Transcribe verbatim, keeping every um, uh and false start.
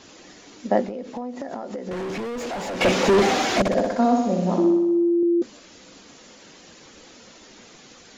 but they pointed out that the reviews are subjective and the accounts may not.